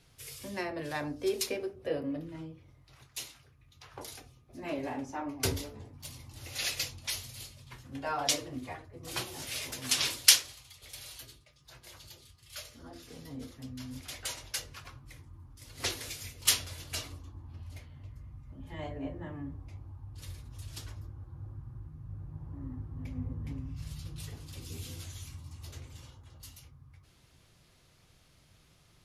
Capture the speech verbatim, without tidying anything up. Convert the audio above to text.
Hôm nay mình làm tiếp cái bức tường bên này. Cái này làm xong rồi. Mình đo để mình cắt cái miếng này. Hết cái này thành hai lẻ năm.